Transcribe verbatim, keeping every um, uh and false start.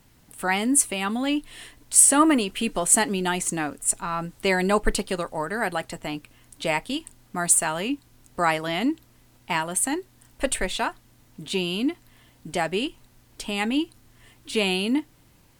friends, family. So many people sent me nice notes. Um, they're in no particular order. I'd like to thank Jackie, Marcelli, Brylin, Allison, Patricia, Jean, Debbie, Tammy, Jane,